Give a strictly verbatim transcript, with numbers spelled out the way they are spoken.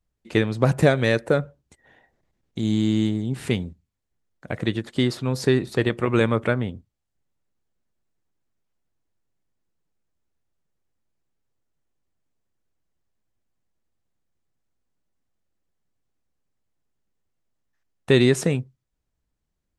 queremos bater a meta e, enfim, acredito que isso não se- seria problema para mim. Teria sim.